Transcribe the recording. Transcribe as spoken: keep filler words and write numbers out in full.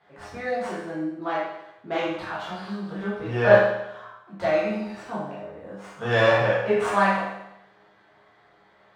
experiences and like maybe touch on it a little bit. Yeah. But dating is hilarious. Yeah. It's like